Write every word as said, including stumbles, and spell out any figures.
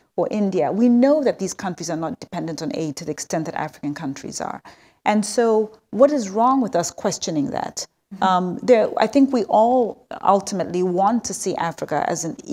or India, we know that these countries are not dependent on aid to the extent that African countries are. And so what is wrong with us questioning that? Mm-hmm. um, there, I think we all ultimately want to see Africa as an